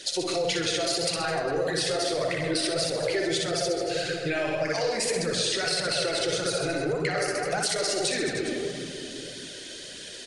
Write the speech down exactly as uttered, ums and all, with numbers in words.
stressful culture, stressful time, our work is stressful, our commute is stressful, our kids are stressful, you know, like all these things are stress, stress, stress, stress, stress, and then the workouts, that's stressful too.